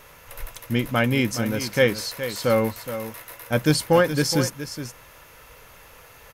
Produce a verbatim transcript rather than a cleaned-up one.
meet my needs in this case. So at this point, this is this is